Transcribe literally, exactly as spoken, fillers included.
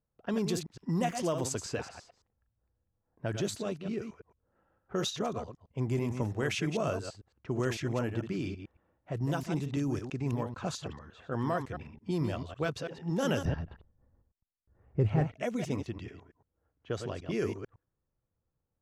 I mean, just next level success. Now, just like you, her struggle in getting from where she was to where she wanted to be had nothing to do with getting more customers, her marketing, emails, websites, none of that. It had everything to do, just like you,